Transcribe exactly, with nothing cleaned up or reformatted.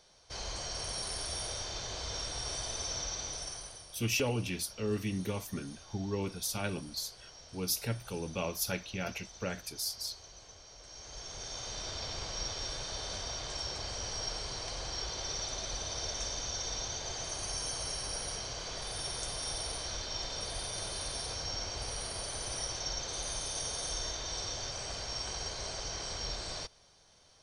Sociologist Erving Goffman, who wrote Asylums, was skeptical about psychiatric practices.